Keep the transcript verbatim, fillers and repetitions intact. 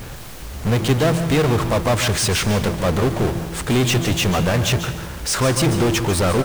Накидав первых попавшихся шмоток под руку в клетчатый чемоданчик, схватив дочку за руку,